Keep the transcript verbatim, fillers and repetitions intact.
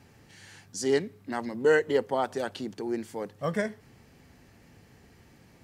Zane, I have my birthday party I keep to Winford. Okay.